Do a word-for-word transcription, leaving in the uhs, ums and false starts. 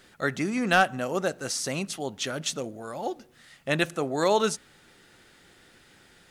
Or do you not know that the saints will judge the world? And if the world is